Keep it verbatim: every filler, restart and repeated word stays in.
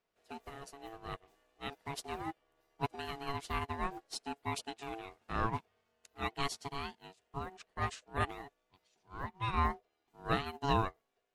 two thousand eleven. I'm Chris Dillon. With me on the other side of the room, Steve Gursky Junior Howdy. Our guest today is Orange Crush runner extraordinaire, Ryan Blower.